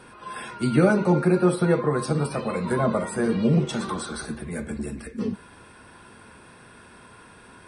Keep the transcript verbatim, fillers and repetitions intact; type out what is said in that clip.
Y yo en concreto estoy aprovechando esta cuarentena para hacer muchas cosas que tenía pendiente.